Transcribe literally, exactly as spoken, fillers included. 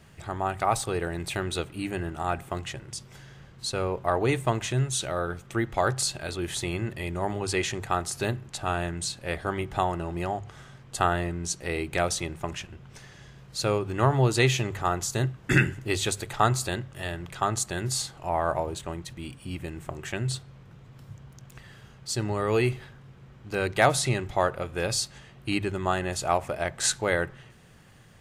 harmonic oscillator in terms of even and odd functions. So our wave functions are three parts, as we've seen: a normalization constant times a Hermite polynomial times a Gaussian function. So the normalization constant is just a constant, and constants are always going to be even functions. Similarly, the Gaussian part of this, e to the minus alpha x squared,